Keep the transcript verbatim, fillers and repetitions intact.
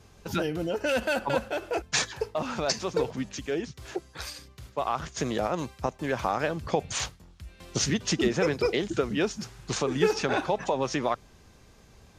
Also, ne? aber, aber weißt du, was noch witziger ist? Vor achtzehn Jahren hatten wir Haare am Kopf. Das Witzige ist ja, wenn du älter wirst, du verlierst sie am Kopf, aber sie wachsen.